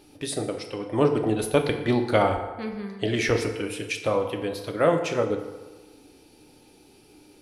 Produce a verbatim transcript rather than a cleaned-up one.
Написано там, что вот может быть недостаток белка угу. или еще что-то. Я читал у тебя Инстаграм вчера, говорит,